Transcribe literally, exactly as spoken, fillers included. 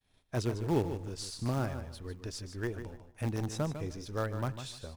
As a rule, the smiles were disagreeable, and in some cases very much so.